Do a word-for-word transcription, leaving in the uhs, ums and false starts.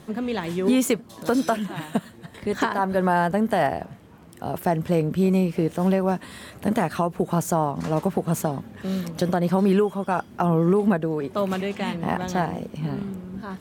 มันก็มีหลายยุคยี่สิบต้นๆคือติดตามกันมาตั้งแต่แฟนเพลงพี่นี่คือต้องเรียกว่าตั้งแต่เขาผูกคอซองเราก็ผูกคอซองจนตอนนี้เขามีลูกเขาก็เอาลูกมาดูอีกโตมาด้วยกันใช่ค่ะ